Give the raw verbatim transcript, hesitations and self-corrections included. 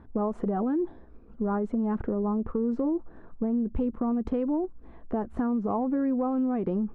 Well said, Ellen, rising after a long perusal, laying the paper on the table. That sounds all very well in writing,